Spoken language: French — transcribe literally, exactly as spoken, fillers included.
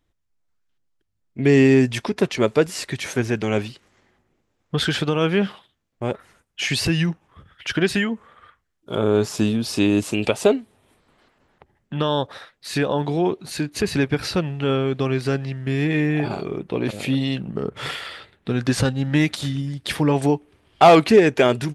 Mais du coup, toi, tu m'as pas dit ce que tu faisais dans la vie. Moi, ce que je fais dans la vie, Ouais. je suis seiyuu. Tu connais seiyuu? Euh, c'est c'est c'est une personne? Non, c'est en gros, c'est, tu sais, c'est les personnes euh, dans les animés, Ah, euh, dans les euh, films, euh, dans les dessins animés qui, qui font leur voix. ah, ok, t'es un double.